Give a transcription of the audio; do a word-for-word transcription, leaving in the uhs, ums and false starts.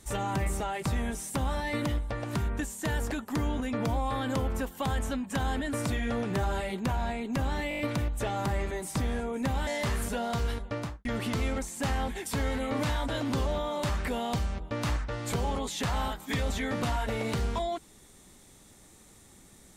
Side, side to side, this task a grueling one. Hope to find some diamonds tonight, night, night. Diamonds tonight. It's up, you hear a sound, turn around and look up. Total shock fills your body. Oh,